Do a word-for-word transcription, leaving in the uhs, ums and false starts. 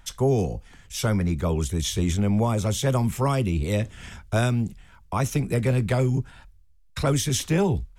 score so many goals this season, and why, as I said on Friday here, um, I think they're going to go closer still.